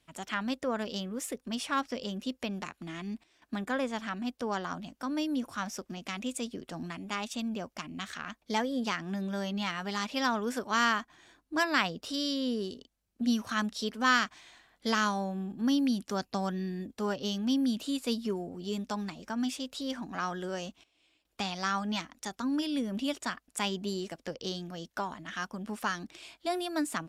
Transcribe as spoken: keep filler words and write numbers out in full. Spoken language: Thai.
อาจจะทำให้ตัวเราเองรู้สึกไม่ชอบตัวเองที่เป็นแบบนั้นมันก็เลยจะทำให้ตัวเราเนี่ยก็ไม่มีความสุขในการที่จะอยู่ตรงนั้นได้เช่นเดียวกันนะคะแล้วอีกอย่างนึงเลยเนี่ยเวลาที่เรารู้สึกว่าเมื่อไหร่ที่มีความคิดว่าเราไม่มีตัวตนตัวเองไม่มีที่จะอยู่ยืนตรงไหนก็ไม่ใช่ที่ของเราเลยแต่เราเนี่ยจะต้องไม่ลืมที่จะใจดีกับตัวเองไว้ก่อนนะคะคุณผู้ฟังเรื่องนี้มันส